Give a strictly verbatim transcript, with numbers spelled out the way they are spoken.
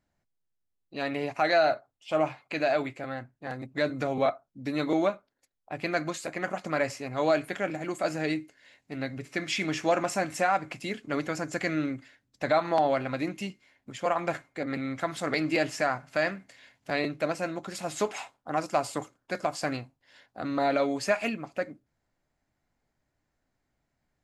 يعني هي حاجة شبه كده قوي كمان، يعني بجد هو الدنيا جوه اكنك بص اكنك رحت مراسي. يعني هو الفكرة اللي حلوه في ازها ايه، انك بتمشي مشوار مثلا ساعة بالكتير لو انت مثلا ساكن في تجمع ولا مدينتي. مشوار عندك من خمسة وأربعين دقيقة لساعة، فاهم؟ فانت مثلا ممكن تصحى الصبح، انا عايز اطلع السخن تطلع في ثانية. اما لو ساحل محتاج.